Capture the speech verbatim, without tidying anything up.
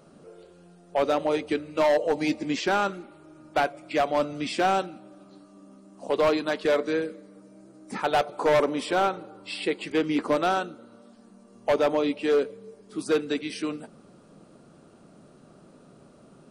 آدمایی که ناامید میشن، بدگمان میشن، خدای نکرده طلبکار میشن، شکوه میکنن، آدمایی که تو زندگیشون